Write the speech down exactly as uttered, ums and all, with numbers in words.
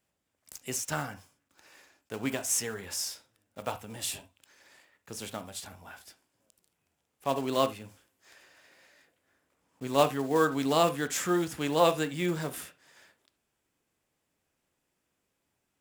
It's time that we got serious about the mission because there's not much time left. Father, we love you. We love your word. We love your truth. We love that you have